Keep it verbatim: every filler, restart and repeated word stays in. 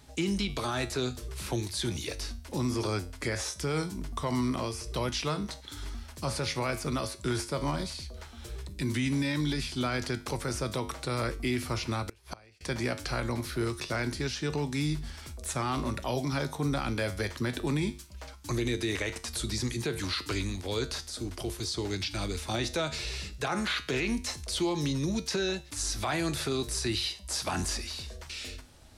in die Breite funktioniert. Unsere Gäste kommen aus Deutschland, aus der Schweiz und aus Österreich. In Wien nämlich leitet Professor Doktor Eva Schnabel-Feichter die Abteilung für Kleintierchirurgie, Zahn- und Augenheilkunde an der VetMed-Uni. Und wenn ihr direkt zu diesem Interview springen wollt, zu Professorin Schnabel-Feichter, dann springt zur Minute zweiundvierzig zwanzig.